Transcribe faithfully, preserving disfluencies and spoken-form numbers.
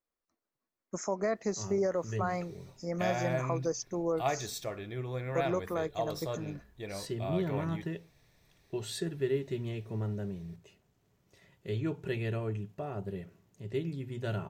To forget his fear of flying, he imagined and how the stewards I just started noodling around would look with like it. All in a of a sudden, bikini. You know, Se uh, mi amate, osserverete i miei comandamenti, e io pregherò il Padre, ed egli vi darà